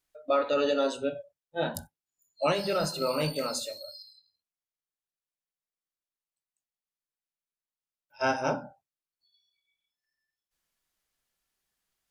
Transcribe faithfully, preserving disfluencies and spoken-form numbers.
বারো তেরো জন আসবে, হ্যাঁ অনেকজন আসছে, অনেকজন আসছে আমরা। হ্যাঁ হ্যাঁ